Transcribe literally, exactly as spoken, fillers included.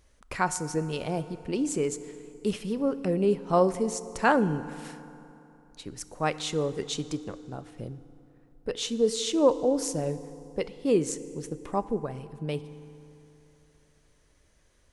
Castles in the air he pleases, if he will only hold his tongue. She was quite sure that she did not love him, but she was sure also that his was the proper way of making